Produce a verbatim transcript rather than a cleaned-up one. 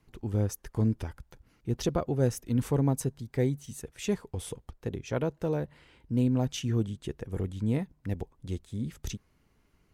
uvést kontakt. Je třeba uvést informace týkající se všech osob, tedy žadatele, nejmladšího dítěte v rodině nebo dětí v případě